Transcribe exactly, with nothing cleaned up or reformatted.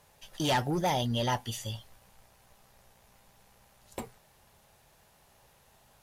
y aguda en el ápice.